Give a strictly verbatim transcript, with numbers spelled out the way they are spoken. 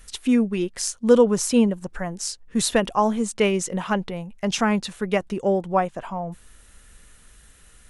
few weeks, little was seen of the prince, who spent all his days in hunting and trying to forget the old wife at home.